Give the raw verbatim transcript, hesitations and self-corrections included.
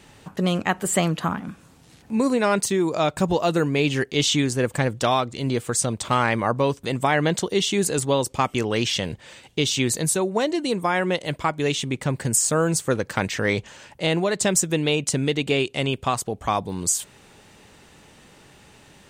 happening at the same time. Moving on to a couple other major issues that have kind of dogged India for some time are both environmental issues as well as population issues. And so when did the environment and population become concerns for the country, and what attempts have been made to mitigate any possible problems?